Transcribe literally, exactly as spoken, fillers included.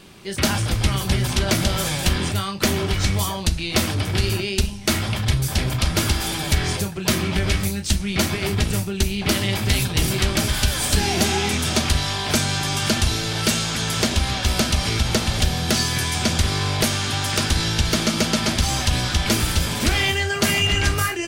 It's gossip from his love, and it's gone cold, it just wanna get away. Just don't believe everything that you read, baby. Don't believe anything that he'll say.